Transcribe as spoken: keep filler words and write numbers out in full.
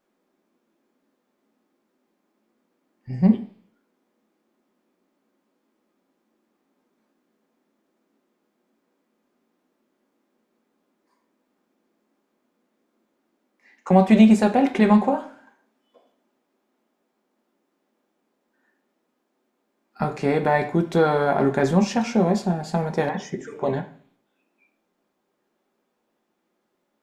Mhm. Comment tu dis qu'il s'appelle? Clément quoi? Ok, bah écoute, euh, à l'occasion, je chercherai, ça, ça m'intéresse, je suis toujours preneur.